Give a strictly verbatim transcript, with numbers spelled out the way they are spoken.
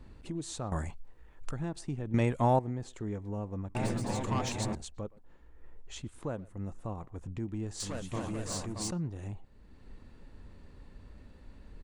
He was sorry. Perhaps he had made all the mystery of love a mechanical consciousness, but she fled from the thought with dubious, dubious, dubious someday.